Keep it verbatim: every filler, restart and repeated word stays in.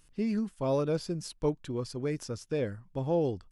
He who followed us and spoke to us awaits us there. Behold,